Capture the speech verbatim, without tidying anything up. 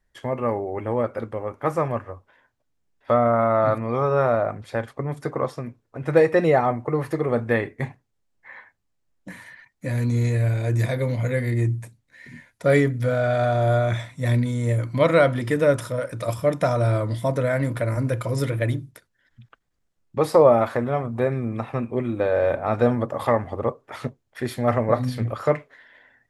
مش مرة، واللي هو تقريبا كذا مرة. فالموضوع ده مش عارف، كل ما افتكره اصلا انت ضايقتني يا عم، كل ما افتكره بتضايق. يعني آه، دي حاجة محرجة جدا. طيب آه، يعني مرة قبل كده اتخ- اتأخرت على محاضرة يعني وكان عندك عذر غريب؟ بص، هو خلينا مبدئيا ان احنا نقول آه، انا دايما بتاخر على المحاضرات. مفيش مره ما رحتش مم. متاخر.